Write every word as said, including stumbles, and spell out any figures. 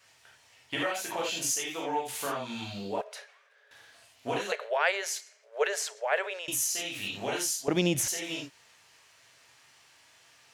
You ever asked the question, save the world from what? What is, like, why is, what is, why do we need saving? What is, what do we need saving